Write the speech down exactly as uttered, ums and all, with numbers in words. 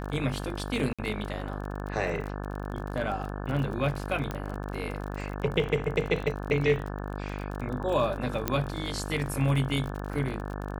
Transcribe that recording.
今人来てるんでみたいな、はい、言ったらなんだ浮気かみたいになってで向こうはなんか浮気してるつもりで来る